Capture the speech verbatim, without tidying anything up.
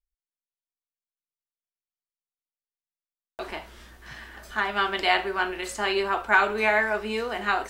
Okay. Hi, Mom and Dad. We wanted to tell you how proud we are of you and how